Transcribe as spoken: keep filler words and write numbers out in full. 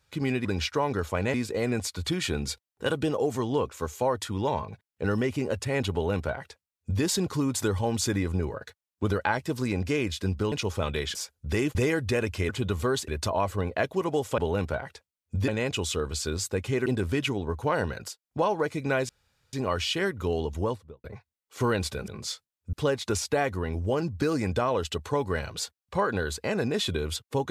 community building stronger finances and institutions that have been overlooked for far too long and are making a tangible impact. This includes their home city of Newark, where they're actively engaged in building foundations. They've, they are dedicated to diversity to offering equitable financial impact. The financial services that cater to individual requirements while recognizing our shared goal of wealth building. For instance, they pledged a staggering one billion dollars to programs, partners, and initiatives focused